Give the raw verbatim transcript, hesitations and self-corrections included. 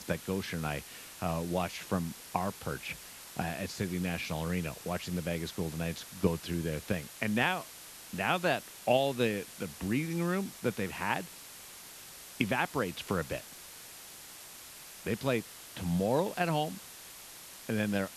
that Goshen and I uh, watched from our perch uh, at City National Arena, watching the Vegas Golden Knights go through their thing. And now, now that all the, the breathing room that they've had evaporates for a bit, they play tomorrow at home, and then they're